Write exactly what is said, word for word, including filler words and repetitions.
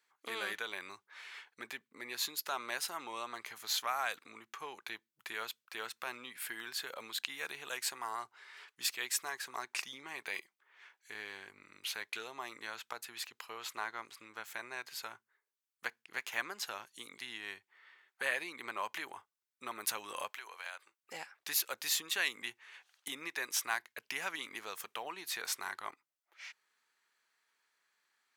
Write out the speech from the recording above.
mm. eller et eller andet. Men, det, men jeg synes, der er masser af måder, man kan forsvare alt muligt på. Det, det, er også, det er også bare en ny følelse, og måske er det heller ikke så meget, vi skal ikke snakke så meget klima i dag. Øh, så jeg glæder mig egentlig også bare til, at vi skal prøve at snakke om, sådan, hvad fanden er det så? Hvad, hvad kan man så egentlig, øh, hvad er det egentlig, man oplever, når man tager ud og oplever verden? Ja. Det, og det synes jeg egentlig, inde i den snak, at det har vi egentlig været for dårlige til at snakke om.